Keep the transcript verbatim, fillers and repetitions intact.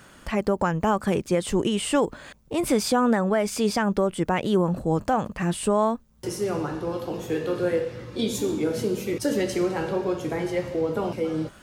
太多管道可以接触艺术，因此希望能为系上多举办艺文活动。他说，其实有蛮多同学都对艺术有兴趣，这学期我想透过举办一些活动，可以